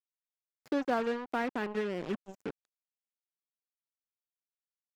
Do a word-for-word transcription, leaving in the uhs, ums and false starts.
two thousand five hundred eighty-six